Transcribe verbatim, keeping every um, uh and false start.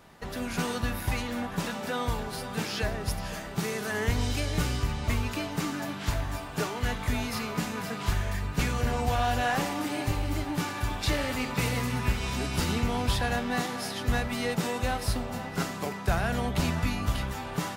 Toujours de films, de danse, de gestes, des ringuets, begin dans la cuisine. You know what I mean, Jelly Bean. Le dimanche à la messe, je m'habillais beau garçon, un pantalon qui pique.